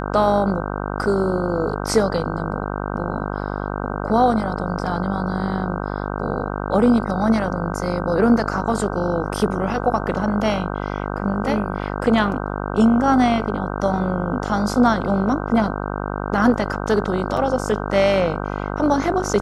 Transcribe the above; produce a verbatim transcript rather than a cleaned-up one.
어떤 뭐 그 지역에 있는 뭐 뭐 고아원이라든지 아니면은 뭐 어린이 병원이라든지 뭐 이런 데 가가지고 기부를 할 것 같기도 한데, 근데 음. 그냥 인간의 그냥 어떤 단순한 욕망? 그냥 나한테 갑자기 돈이 떨어졌을 때 한번 해볼 수